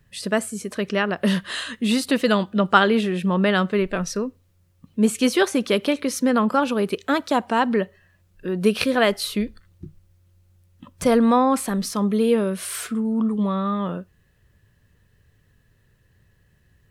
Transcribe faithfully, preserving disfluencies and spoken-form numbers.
Je sais pas si c'est très clair, là. Juste le fait d'en, d'en parler, je, je m'en mêle un peu les pinceaux. Mais ce qui est sûr, c'est qu'il y a quelques semaines encore, j'aurais été incapable euh, d'écrire là-dessus. Tellement ça me semblait euh, flou, loin. Euh...